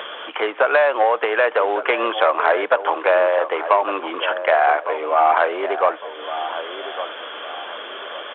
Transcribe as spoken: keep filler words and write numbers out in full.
其實咧，我哋咧就會經常喺不同嘅地方演出嘅，譬如話喺呢個